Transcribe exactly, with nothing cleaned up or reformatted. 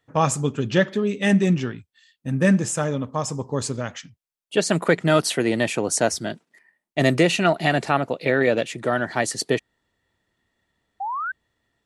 possible trajectory and injury, and then decide on a possible course of action. Just some quick notes for the initial assessment. An additional anatomical area that should garner high suspicion